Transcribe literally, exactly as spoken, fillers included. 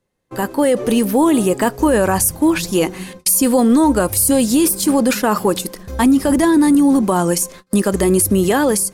Какое приволье, какое роскошье! Всего много, все есть, чего душа хочет. А никогда она не улыбалась, никогда не смеялась,